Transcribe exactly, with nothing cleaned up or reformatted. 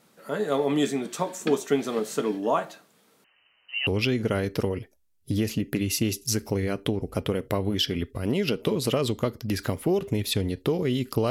I'm using the top four strings on a set of light. Тоже играет роль. Если пересесть за клавиатуру, которая повыше или пониже, то сразу как-то дискомфортно и все не то, и клавиши